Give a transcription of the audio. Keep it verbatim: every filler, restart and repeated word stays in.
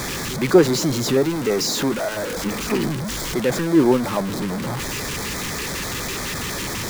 because you see he's wearing the suit, uh, it definitely won't harm him.